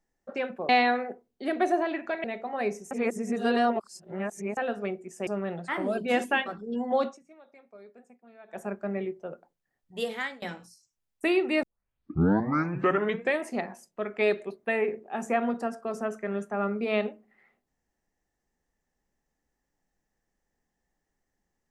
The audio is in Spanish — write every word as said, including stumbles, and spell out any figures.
tiempo. Eh, yo empecé a salir con él como dieciséis, dieciséis, no le damos así a los veintiséis o menos, ah, como diez años, muchísimo tiempo. Yo pensé que me iba a casar con él y todo. ¿diez años? Sí, diez. Intermitencias, porque pues te hacía muchas cosas que no estaban bien.